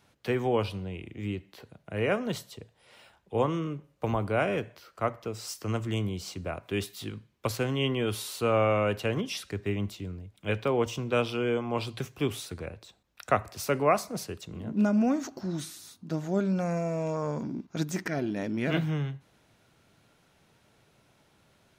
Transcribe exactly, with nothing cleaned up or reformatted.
тревожный вид ревности, он помогает как-то в становлении себя. То есть по сравнению с тиранической превентивной, это очень даже может и в плюс сыграть. Как, ты согласна с этим, нет? На мой вкус, довольно радикальная мера. Угу.